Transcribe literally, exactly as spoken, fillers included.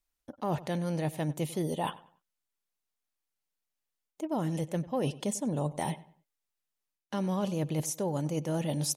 artonhundrafemtiofyra. Det var en liten pojke som låg där. Amalie blev stående i dörren och